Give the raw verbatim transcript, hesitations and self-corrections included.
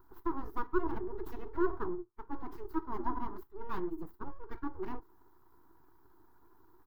Чтобы запомнили, будучи ребенком, какое-то очень теплое, доброе воспоминание с детства. Ну, как, например,